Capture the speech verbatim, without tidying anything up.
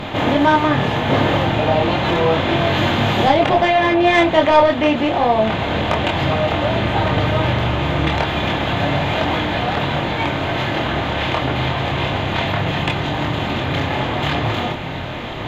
Hindi, mama. Galing po kayo ano yan, Kagawad baby, oh.